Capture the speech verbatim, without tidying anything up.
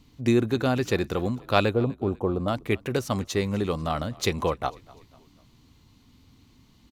ദീർഘകാല ചരിത്രവും കലകളും ഉൾക്കൊള്ളുന്ന കെട്ടിടസമുച്ചയങ്ങളിലൊന്നാണ് ചെങ്കോട്ട.